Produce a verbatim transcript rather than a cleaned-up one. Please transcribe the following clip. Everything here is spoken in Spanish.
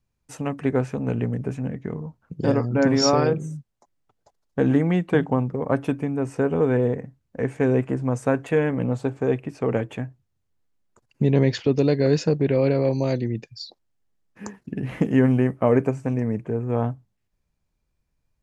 Es una aplicación del límite, si no me equivoco. Ya, Claro, la derivada entonces, es el límite cuando h tiende a cero de f de x más h menos f de x sobre h. mira, me explotó la cabeza, pero ahora vamos a límites. Y, y un lim- ahorita está en límites, va.